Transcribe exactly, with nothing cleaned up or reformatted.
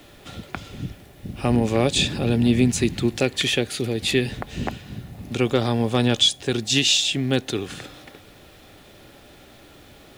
hamować, ale mniej więcej tu, tak czy siak, słuchajcie, droga hamowania czterdzieści metrów.